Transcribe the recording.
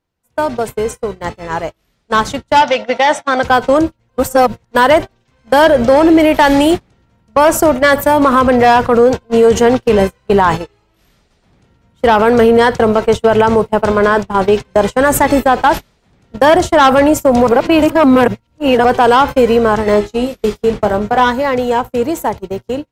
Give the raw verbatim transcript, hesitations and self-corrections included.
Buses सोडण्यात येणार आहे। नाशिकच्या वेगवेगळ्या स्थानकातून बसणारे दर दोन मिनिटांनी बस सोडण्याचं महामंडळाकडून नियोजन केलं गेलं आहे। श्रावण महिन्यात त्र्यंबकेश्वरला मोठ्या प्रमाणात भाविक दर्शनासाठी जातात। दर श्रावणी सोमवार फेरी मारण्याची देखील परंपरा आहे आणि या फेरीसाठी देखील